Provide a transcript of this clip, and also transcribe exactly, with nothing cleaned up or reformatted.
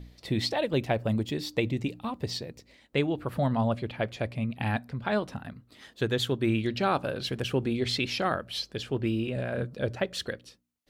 To statically typed languages, they do the opposite. They will perform all of your type checking at compile time. So this will be your Javas, or this will be your C Sharps. This will be a, a TypeScript.